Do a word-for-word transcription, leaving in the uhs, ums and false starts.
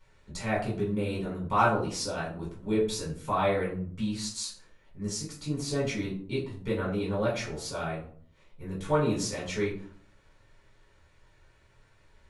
Attack had been made on the bodily side with whips and fire and beasts. In the sixteenth century, it had been on the intellectual side. In the twentieth century,